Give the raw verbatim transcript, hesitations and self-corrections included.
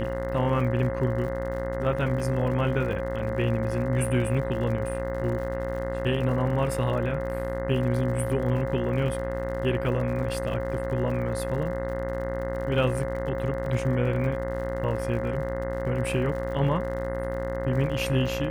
tamamen bilim kurgu. Zaten biz normalde de hani beynimizin yüzde yüzünü kullanıyoruz. Bu şeye inanan varsa hala beynimizin yüzde onunu kullanıyoruz. Geri kalanını işte aktif kullanmıyoruz falan. Birazcık oturup düşünmelerini tavsiye ederim. Böyle bir şey yok ama filmin işleyişi